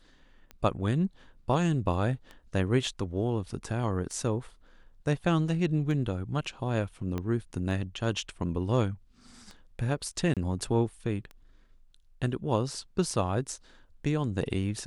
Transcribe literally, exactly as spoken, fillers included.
But when, by and by, they reached the wall of the tower itself, they found the hidden window much higher from the roof than they had judged from below, perhaps ten or twelve feet, and it was, besides, beyond the eaves